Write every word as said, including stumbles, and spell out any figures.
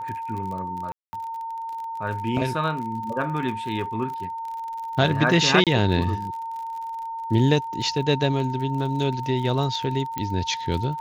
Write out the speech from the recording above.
kötü durumlar bunlar. Hani bir Hayır. insana neden böyle bir şey yapılır ki? Hani Yani bir de herkes şey herkes yani. olur. Millet işte dedem öldü bilmem ne öldü diye yalan söyleyip izne çıkıyordu.